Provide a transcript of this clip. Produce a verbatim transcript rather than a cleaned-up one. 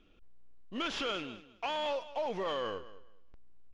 Mission all over!